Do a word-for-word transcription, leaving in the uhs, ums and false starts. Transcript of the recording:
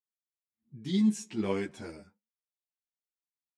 Dienstleute,